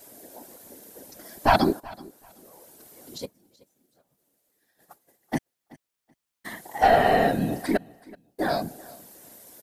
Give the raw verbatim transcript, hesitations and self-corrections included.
Pardon, pardon, pardon. J'ai, j'ai, euh, Claude,